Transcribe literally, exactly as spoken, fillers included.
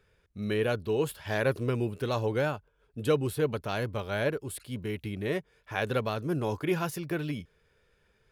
میرا دوست حیرت میں مبتلا ہو گیا جب اسے بتائے بغیر اس کی بیٹی نے حیدرآباد میں نوکری حاصل کر لی۔